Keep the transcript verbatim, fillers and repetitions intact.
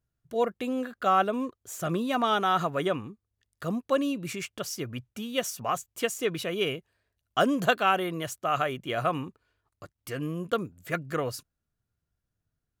पोर्टिङ्ग्कालं समीयमानाः वयं कम्पनीविशिष्टस्य वित्तीयस्वास्थ्यस्य विषये अन्धकारे न्यस्ताः इति अहम् अत्यन्तं व्यग्रोऽस्मि।